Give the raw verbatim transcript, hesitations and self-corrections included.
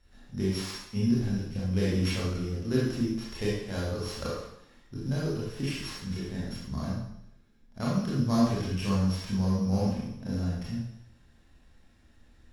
this independent young lady shall be at liberty to take care of herself, with no officious interference of mine. I want to invite her to join us tomorrow morning at nine ten.